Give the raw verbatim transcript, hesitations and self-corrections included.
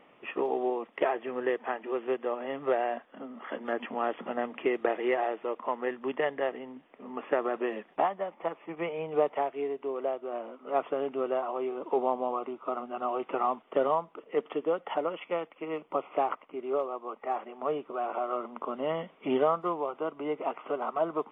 شروع آورد که از جمله پنج عضو دائم و خدمت شما عرض کنم که بقیه اعضا کامل بودن در این مصوبه. بعد از تصویب این و تغییر دولت و رفتن دولت آقای اوباما و روی کار آمدن آقای ترامپ ترامپ ابتدا تلاش کرد که با سختگیری‌ها و با تحریم‌هایی که برقرار میکنه ایران رو وادار به یک عکس‌العمل بکنه